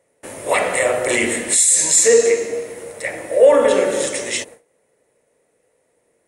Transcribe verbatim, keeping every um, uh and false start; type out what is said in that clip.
what their belief sincerely, then all Middle Religious tradition